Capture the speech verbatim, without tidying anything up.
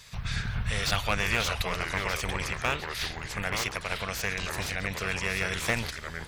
Eh, San Juan de Dios a toda la corporación municipal, una visita para conocer el funcionamiento del día a día del centro